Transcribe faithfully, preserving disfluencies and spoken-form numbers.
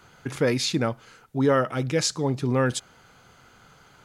phase, you know, we are, I guess, going to learn